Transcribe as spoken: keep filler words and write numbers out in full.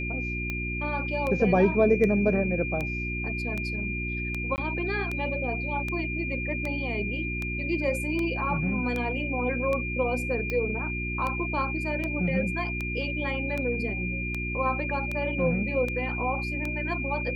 पास, हाँ क्या होता जैसे है ना। बाइक वाले के नंबर है मेरे पास। अच्छा अच्छा। वहां पे ना मैं बताती हूँ आपको, इतनी दिक्कत नहीं आएगी, क्योंकि जैसे ही आप हम्म मनाली मॉल रोड क्रॉस करते हो ना, आपको काफी सारे होटल्स हम्म ना एक लाइन में मिल जाएंगे। वहाँ पे काफी सारे लोग हम्म भी होते हैं, ऑफ सीजन में ना बहुत